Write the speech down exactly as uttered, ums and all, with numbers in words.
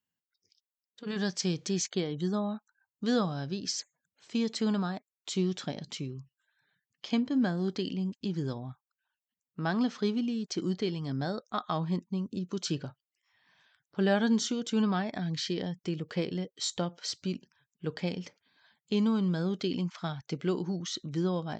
Du lytter til Det sker i Hvidovre. Hvidovre Avis, fireogtyvende maj tyve treogtyve. Kæmpe maduddeling i Hvidovre. Mangler frivillige til uddeling af mad og afhentning i butikker. På lørdag den syvogtyvende maj arrangerer det lokale Stop Spild lokalt endnu en maduddeling fra Det Blå Hus, Hvidovrevej